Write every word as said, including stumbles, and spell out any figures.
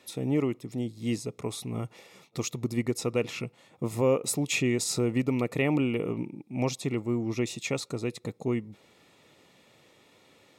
функционирует, и в ней есть запрос на то, чтобы двигаться дальше. В случае с видом на Кремль, можете ли вы уже сейчас сказать, какой